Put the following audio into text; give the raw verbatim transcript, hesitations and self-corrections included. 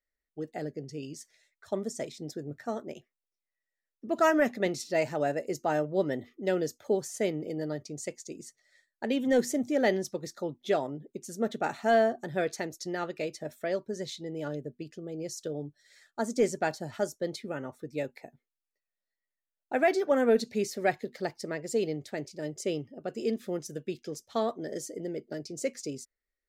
with elegant ease, Conversations with McCartney. The book I'm recommending today, however, is by a woman known as Poor Sin in the nineteen sixties. And even though Cynthia Lennon's book is called John, it's as much about her and her attempts to navigate her frail position in the eye of the Beatlemania storm as it is about her husband who ran off with Yoko. I read it when I wrote a piece for Record Collector magazine in twenty nineteen about the influence of the Beatles' partners in the mid nineteen sixties.